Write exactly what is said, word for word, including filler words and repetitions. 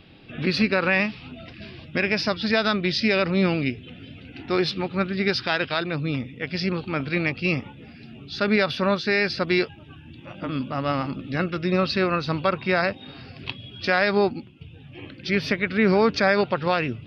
BC कर रहे हैं। मेरे ख्याल सबसे ज़्यादा बीसी अगर हुई होंगी तो इस मुख्यमंत्री जी के इस कार्यकाल में हुई हैं या किसी मुख्यमंत्री ने की हैं। सभी अफसरों से, सभी जनप्रतिनिधियों से उन्होंने संपर्क किया है, चाहे वो चीफ सेक्रेटरी हो, चाहे वो पटवारी हो।